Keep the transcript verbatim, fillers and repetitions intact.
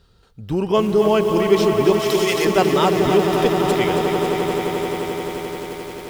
দুর্গন্ধময় পরিবেশে বিরক্ত হয়ে নেতার নাক বিরক্তিতে কুঁচকে গেল।